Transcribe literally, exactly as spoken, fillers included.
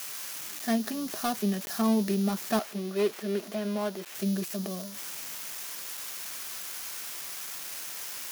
Cycling paths in the town will be marked out in red to make them more distinguishable.